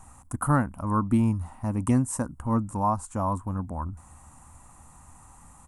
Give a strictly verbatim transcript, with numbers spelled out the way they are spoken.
The current of our being had again set toward the lost Giles Winterbourne.